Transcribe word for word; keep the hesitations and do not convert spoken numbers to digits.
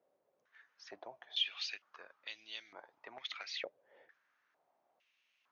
C'est donc sur cette énième démonstration